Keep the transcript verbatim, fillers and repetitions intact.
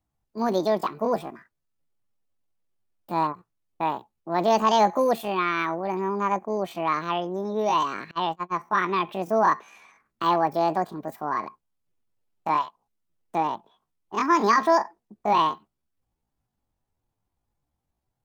目的就是讲故事嘛。对对，我觉得他这个故事啊，无论从他的故事啊，还是音乐呀、还是他的画面制作，哎，我觉得都挺不错的。对对，然后你要说对。